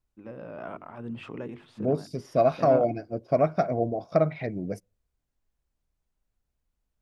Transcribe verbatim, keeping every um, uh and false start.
لا عادل مش قليل في السينما يعني. بص الصراحة هو يعني أنا اتفرجت هو مؤخرا حلو بس